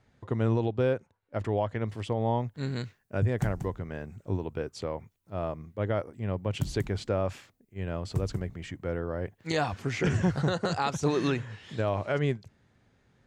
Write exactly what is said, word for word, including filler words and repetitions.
broke him in a little bit after walking him for so long. Mm-hmm. I think I kind of broke him in a little bit. So, um, but I got, you know, a bunch of Sitka stuff, you know, so that's gonna make me shoot better, right? Yeah, for sure. Absolutely. No, I mean,